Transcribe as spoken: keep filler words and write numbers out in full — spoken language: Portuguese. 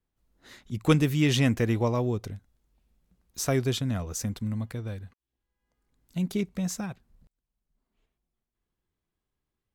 E quando havia gente era igual à outra. Saio da janela, sento-me numa cadeira. Em que hei de pensar?